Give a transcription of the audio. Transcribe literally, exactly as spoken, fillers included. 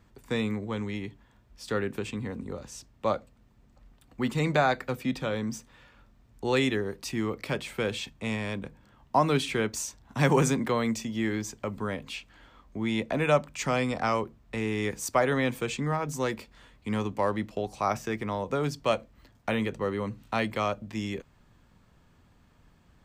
thing when we started fishing here in the U S. But we came back a few times later to catch fish, and on those trips, I wasn't going to use a branch. We ended up trying out a Spider-Man fishing rods, like, you know, the Barbie Pole Classic and all of those, but I didn't get the Barbie one. I got the